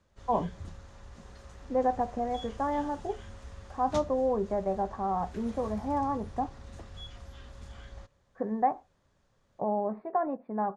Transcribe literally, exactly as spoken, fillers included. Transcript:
어, 내가 다 계획을 짜야 하고, 가서도 이제 내가 다 인솔을 해야 하니까. 근데, 어, 시간이 지나고,